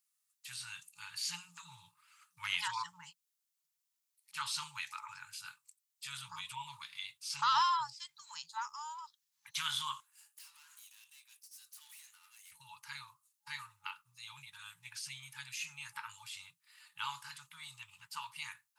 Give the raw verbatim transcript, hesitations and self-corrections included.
就是呃深度伪装，叫深伪吧，好像是，就是伪装的伪，深度哦，深度伪装哦，就是说他把你的那个照片拿了以后，他有他有拿有你的那个声音，他就训练大模型，然后他就对应着你的照片，